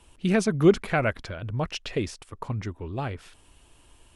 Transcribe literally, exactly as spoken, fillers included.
He has a good character and much taste for conjugal life.